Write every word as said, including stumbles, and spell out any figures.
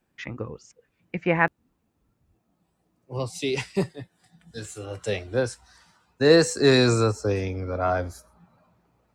goes. If you have, well, see, this is the thing. This this is the thing that I've